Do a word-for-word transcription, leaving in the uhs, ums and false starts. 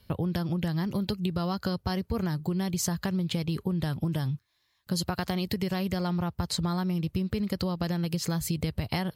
perundang-undangan untuk dibawa ke paripurna guna disahkan menjadi undang-undang. Kesepakatan itu diraih dalam rapat semalam yang dipimpin Ketua Badan Legislasi D P R